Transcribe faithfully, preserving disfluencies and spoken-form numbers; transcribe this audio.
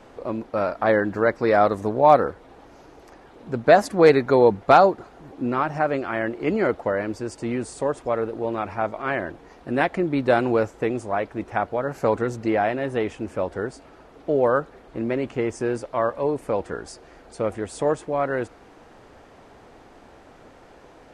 um, uh, iron directly out of the water. The best way to go about not having iron in your aquariums is to use source water that will not have iron. And that can be done with things like the tap water filters, deionization filters, or in many cases R O filters. So if your source water is